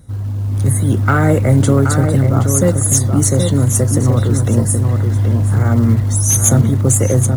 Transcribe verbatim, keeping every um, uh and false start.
You see, I enjoy talking I about enjoy sex, talking about researching on sex and all those things. Um, some people say it's